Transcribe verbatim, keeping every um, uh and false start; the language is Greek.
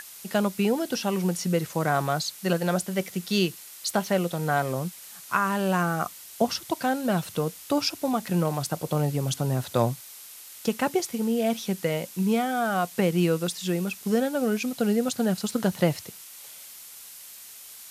ικανοποιούμε τους άλλους με τη συμπεριφορά μας, δηλαδή να είμαστε δεκτικοί στα θέλω των άλλων, αλλά όσο το κάνουμε αυτό, τόσο απομακρυνόμαστε από τον ίδιο μας τον εαυτό. Και κάποια στιγμή έρχεται μια περίοδο στη ζωή μας που δεν αναγνωρίζουμε τον ίδιο μας τον εαυτό στον καθρέφτη.